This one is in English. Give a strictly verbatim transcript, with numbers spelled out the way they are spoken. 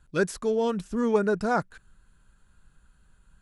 Let's go on through and attack.